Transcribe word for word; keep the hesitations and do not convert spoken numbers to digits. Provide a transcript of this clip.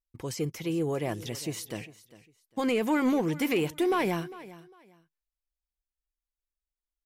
på sin tre år äldre syster. Hon är vår mor, det vet du, Maja.